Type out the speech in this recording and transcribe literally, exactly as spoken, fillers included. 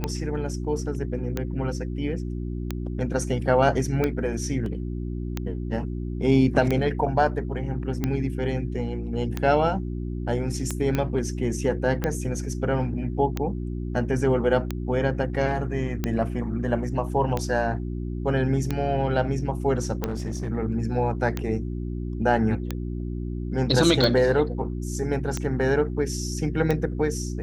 cómo sirven las cosas dependiendo de cómo las actives, mientras que en Java es muy predecible, ¿ya? Y también el combate, por ejemplo, es muy diferente. En, en Java hay un sistema pues que si atacas tienes que esperar un, un poco antes de volver a poder atacar de, de, la, de la misma forma, o sea, con el mismo, la misma fuerza, por así decirlo, el mismo ataque, daño. Mientras que en Bedrock, mientras que en Bedrock pues simplemente pues